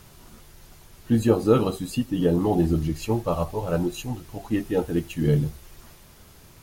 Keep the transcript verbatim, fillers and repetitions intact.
Plusieurs œuvres suscitent également des objections par rapport à la notion de propriété intellectuelle.